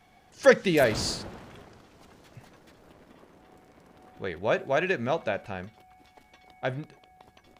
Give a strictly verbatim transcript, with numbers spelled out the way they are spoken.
Frick the ice. Wait, what? Why did it melt that time? I've...